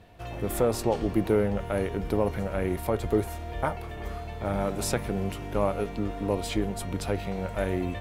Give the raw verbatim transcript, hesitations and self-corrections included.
The first lot will be doing a, developing a photo booth app. Uh, the second guy, a lot of students will be taking a